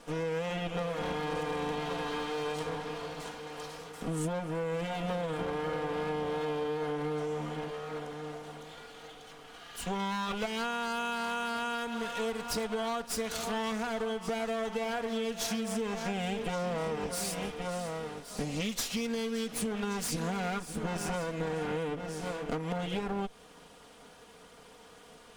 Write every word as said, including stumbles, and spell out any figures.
ويلو ويلو تو عالم ارتباط خواهر و برادر یه چیز دیگست، هیچکی نمیتونست حرف بزنه، اما یه رو